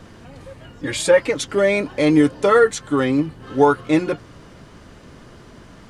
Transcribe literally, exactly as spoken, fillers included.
Your second screen and your third screen work independently.